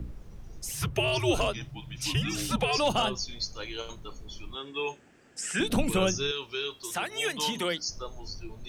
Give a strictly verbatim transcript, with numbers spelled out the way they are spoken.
斯巴罗汉，秦斯巴罗汉。石童孙，三元骑队